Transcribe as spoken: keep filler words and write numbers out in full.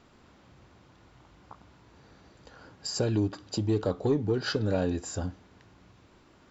салют тебе какой больше нравится